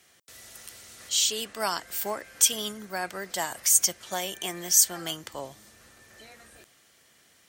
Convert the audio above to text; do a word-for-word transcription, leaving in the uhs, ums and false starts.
She brought fourteen rubber ducks to play in the swimming pool.